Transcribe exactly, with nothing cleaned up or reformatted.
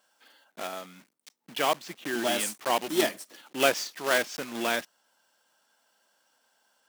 um, job security less, and probably yeah. less stress and less